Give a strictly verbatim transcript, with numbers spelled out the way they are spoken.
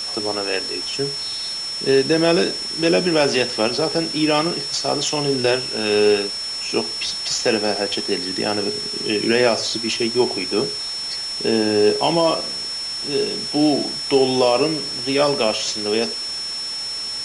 bana verdiyi üçün. E, deməli, belə bir vəziyyət var. Zaten İranın iqtisadı son illər e, çox pis, pis tərəfə hərəkət edirdi. Yəni, e, ürək açıcı bir şey yox idi. E, amma e, bu dolların real qarşısında və ya